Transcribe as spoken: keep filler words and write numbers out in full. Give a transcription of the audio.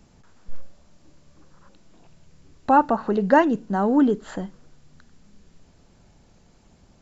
папа хулиганит на улице